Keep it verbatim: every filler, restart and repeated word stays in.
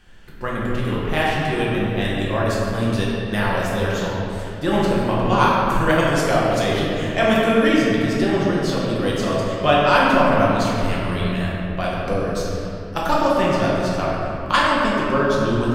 bring a particular passion to it, and, and the artist claims it now as their song. Dylan's going to come up a lot throughout this conversation, and with good reason, because Dylan's written so many great songs. But I'm talking about Mister Tambourine Man by the Byrds. A couple of things about this cover. I don't think the Byrds knew what